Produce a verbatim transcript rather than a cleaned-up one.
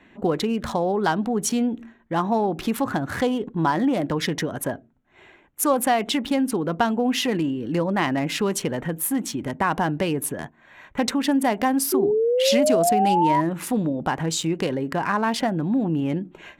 裹着一头蓝布巾，然后皮肤很黑，满脸都是褶子。坐在制片组的办公室里，刘奶奶说起了她自己的大半辈子。她出生在甘肃，十九岁那年，父母把她许给了一个阿拉善的牧民，